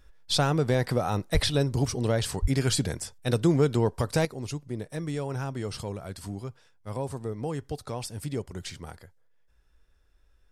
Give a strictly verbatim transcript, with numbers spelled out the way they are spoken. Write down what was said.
Samen werken we aan excellent beroepsonderwijs voor iedere student. En dat doen we door praktijkonderzoek binnen mbo- en hbo-scholen uit te voeren, waarover we mooie podcast- en videoproducties maken.